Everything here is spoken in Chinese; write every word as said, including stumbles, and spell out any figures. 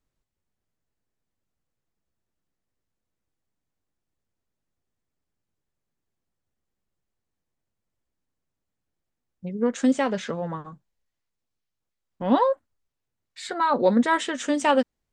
你是说春夏的时候吗？嗯，是吗？我们这儿是春夏的